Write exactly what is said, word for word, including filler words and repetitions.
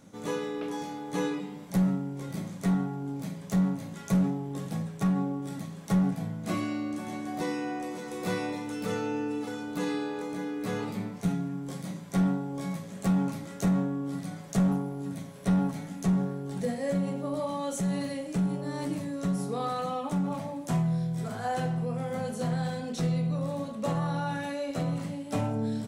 Backwards and cheap goodbye.